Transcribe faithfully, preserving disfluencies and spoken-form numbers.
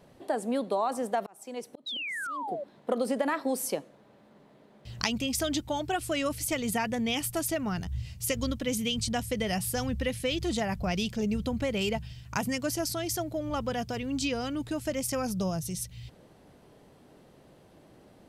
quinhentas mil doses da vacina Sputnik cinco, produzida na Rússia. A intenção de compra foi oficializada nesta semana. Segundo o presidente da federação e prefeito de Araquari, Clenilton Pereira, as negociações são com um laboratório indiano que ofereceu as doses.